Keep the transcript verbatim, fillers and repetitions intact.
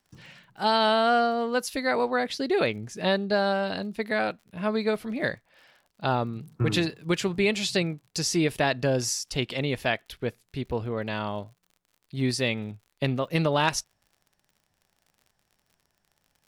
Uh, let's figure out what we're actually doing and uh, and figure out how we go from here. Um, mm-hmm. Which is which will be interesting to see if that does take any effect with people who are now using in the in the last